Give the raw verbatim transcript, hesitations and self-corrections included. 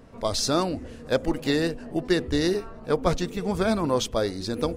Passão é porque o P T é o partido que governa o nosso país. Então,